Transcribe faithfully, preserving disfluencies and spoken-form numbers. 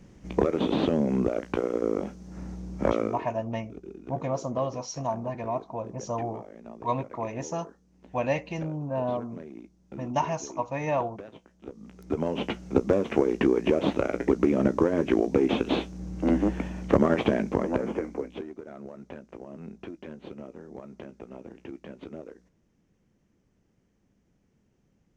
let us assume that uh, uh, الناحية العلمية ممكن مثلا الدولة زي الصين عندها جامعات كويسة وبرامج كويسة، ولكن من الناحية الثقافية أو the most the best way to adjust that would be on a gradual basis. Mm-hmm. From our standpoint, that standpoint, so you go down one tenth one, two tenths another, one tenth another, two tenths another.